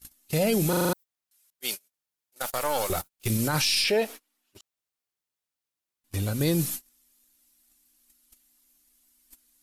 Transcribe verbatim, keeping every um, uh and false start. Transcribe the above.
che è umana. Quindi una parola che nasce nella mente